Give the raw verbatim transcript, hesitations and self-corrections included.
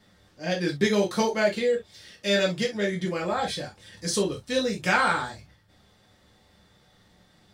I had this big old coat back here, and I'm getting ready to do my live shot. And so the Philly guy